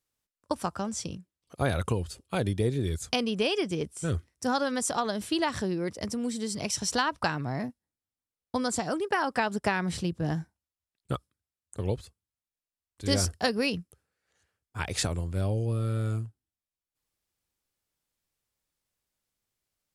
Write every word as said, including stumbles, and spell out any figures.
op vakantie. Oh ja, dat klopt. Ah, die deden dit. En die deden dit. Ja. Toen hadden we met z'n allen een villa gehuurd. En toen moesten dus een extra slaapkamer. Omdat zij ook niet bij elkaar op de kamer sliepen. Ja, dat klopt. Dus, dus ja. agree. Maar ik zou dan wel... Uh...